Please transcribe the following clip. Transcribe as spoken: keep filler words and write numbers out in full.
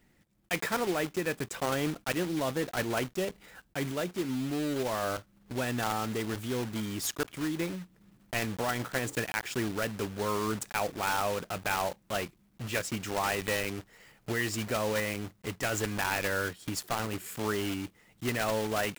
I kind of liked it at the time. I didn't love it. I liked it. I liked it more when um, they revealed the script reading and Bryan Cranston actually read the words out loud about, like, Jesse driving. Where's he going? It doesn't matter. He's finally free. You know, like,